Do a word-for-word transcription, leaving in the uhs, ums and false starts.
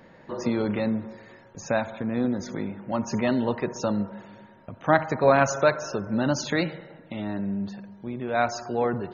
To you again this afternoon as we once again look at some practical aspects of ministry, and we do ask, Lord, that